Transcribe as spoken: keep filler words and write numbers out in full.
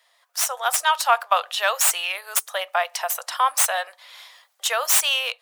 So let's now talk about Josie, who's played by Tessa Thompson. Josie